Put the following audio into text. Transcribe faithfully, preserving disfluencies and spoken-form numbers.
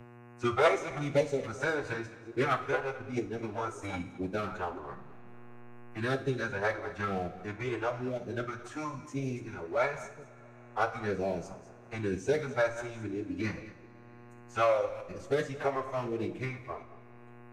So basically, based on percentages, they are better to be a number one seed without Ja Morant. And I think that's a heck of a job. And being number one, the number two team in the West, I think that's awesome. And the second best team in the N B A. So, especially coming from where they came from.